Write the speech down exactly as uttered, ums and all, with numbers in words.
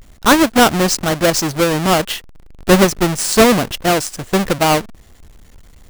I have not missed my dresses very much. There has been so much else to think about.